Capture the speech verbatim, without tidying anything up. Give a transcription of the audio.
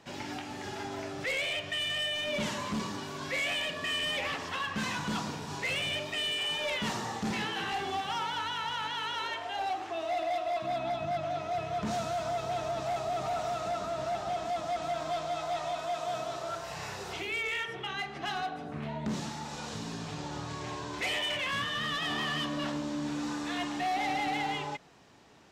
Feed me! Feed me! Feed me till I want no more. Here's my cup. Fill it up and make